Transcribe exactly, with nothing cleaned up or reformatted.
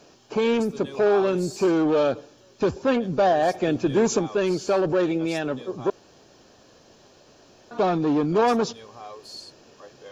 came to Poland to, uh, to think back and to do some things celebrating the anniversary on the enormous